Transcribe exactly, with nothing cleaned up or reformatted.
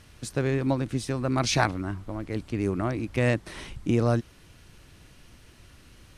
És també molt difícil de marxar-ne, com aquell qui diu, no? I, que, i la